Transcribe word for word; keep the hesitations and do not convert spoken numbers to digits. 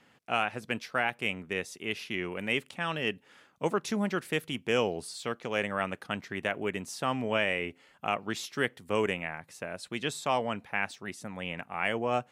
uh, has been tracking this issue, and they've counted over two hundred fifty bills circulating around the country that would in some way uh, restrict voting access. We just saw one pass recently in Iowa